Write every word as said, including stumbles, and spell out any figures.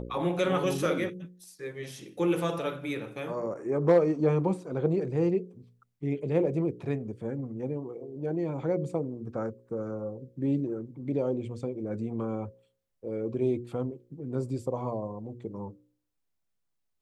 او ممكن انا اخش موجودة. اجيب بس مش كل فتره كبيره، فاهم؟ اه يا با- يعني بص، الاغاني اللي هي اللي هي القديمه الترند، فاهم يعني. يعني حاجات مثلا بتاعت آه، بيلي بيلي ايليش مثلا القديمه، آه، دريك، فاهم الناس دي صراحه ممكن اه